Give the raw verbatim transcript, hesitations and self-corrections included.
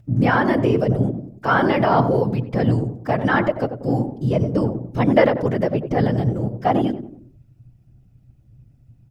ಜ್ಞಾನದೇವನು ಕಾನಡಾಹೋ ವಿಠ್ಠಲು ಕರ್ನಾಟಕಕ್ಕೂ ಎಂದು ಪಂಢರಪುರದ ವಿಠ್ಠಲನನ್ನು ಕರೆಯುತ್ತಾರೆ.